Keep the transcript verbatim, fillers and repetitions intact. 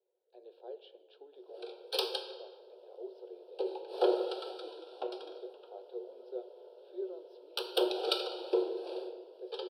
Eine falsche Entschuldigung ist eine Ausrede. Wir bitten, Vater unser, führe uns nicht in Versuchung, dass wir